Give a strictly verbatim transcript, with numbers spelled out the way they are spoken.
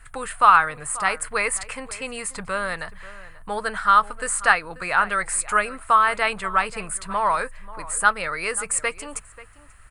Bushfire in the state's west continues to burn. More than half of the state will be under extreme fire danger ratings tomorrow, with some areas expecting to